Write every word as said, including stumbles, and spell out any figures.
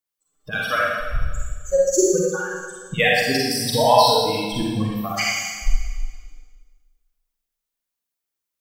That's right. So it's two point five. Yes, this distance will also be two point five.